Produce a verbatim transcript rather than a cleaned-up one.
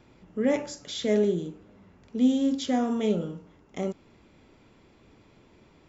Rex Shelley, Lee Chiaw Meng and